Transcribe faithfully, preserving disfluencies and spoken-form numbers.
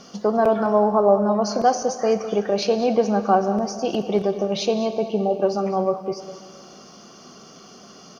Международного уголовного суда состоит в прекращении безнаказанности и предотвращении таким образом новых преступлений.